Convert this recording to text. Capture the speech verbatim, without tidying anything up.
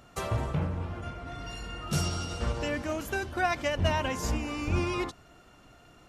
There goes the crackhead that I see.